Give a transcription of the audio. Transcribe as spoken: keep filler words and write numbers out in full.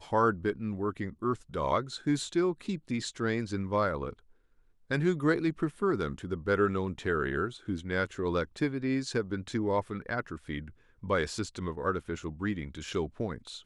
hard-bitten working earth dogs who still keep these strains inviolate, and who greatly prefer them to the better-known terriers whose natural activities have been too often atrophied by a system of artificial breeding to show points.